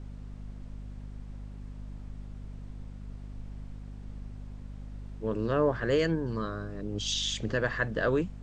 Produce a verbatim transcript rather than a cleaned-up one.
والله وحاليا ما يعني مش متابع حد قوي.